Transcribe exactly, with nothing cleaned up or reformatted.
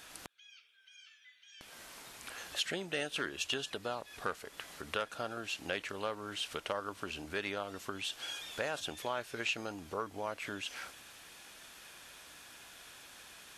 Stream Dancer is just about perfect for duck hunters, nature lovers, photographers and videographers, bass and fly fishermen, bird watchers,